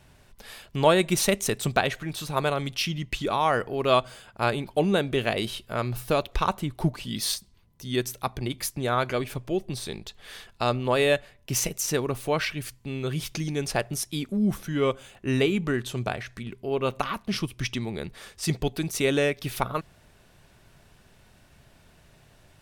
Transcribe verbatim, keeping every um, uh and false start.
Neue Gesetze, zum Beispiel im Zusammenhang mit G D P R oder äh, im Online-Bereich ähm, Third-Party-Cookies, die jetzt ab nächsten Jahr, glaube ich, verboten sind. Ähm, neue Gesetze oder Vorschriften, Richtlinien seitens E U für Label zum Beispiel oder Datenschutzbestimmungen sind potenzielle Gefahren.